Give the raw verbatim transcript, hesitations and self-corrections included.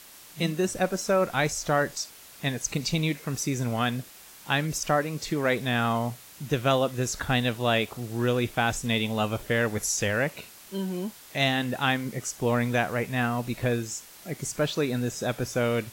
In this episode, I start, and it's continued from season one, I'm starting to right now develop this kind of like really fascinating love affair with Sarek. Mm-hmm. And I'm exploring that right now because, like, especially in this episode,